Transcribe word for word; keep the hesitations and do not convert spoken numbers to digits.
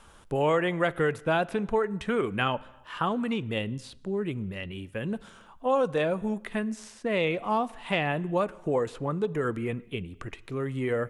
Sporting records, that's important too. Now, how many men, sporting men even, are there who can say offhand what horse won the Derby in any particular year?